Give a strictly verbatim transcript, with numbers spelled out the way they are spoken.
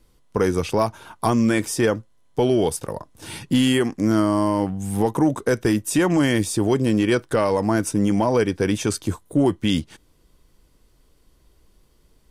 произошла аннексия полуострова. И э, вокруг этой темы сегодня нередко ломается немало риторических копий.